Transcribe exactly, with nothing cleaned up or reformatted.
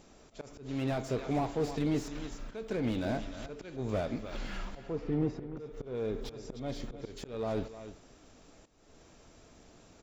această dimineață, cum a fost trimis către mine, către guvern, a fost trimis către C S M și către celelalte